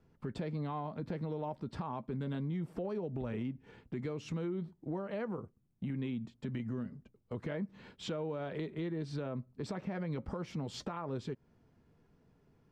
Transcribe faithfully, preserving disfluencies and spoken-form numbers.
for taking all, taking a little off the top, and then a new foil blade to go smooth wherever you need to be groomed. Okay, so uh, it, it is um, it's like having a personal stylist.